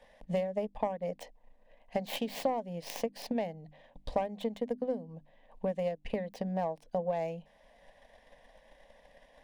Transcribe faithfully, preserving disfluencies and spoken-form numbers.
There they parted, and she saw these six men plunge into the gloom, where they appeared to melt away.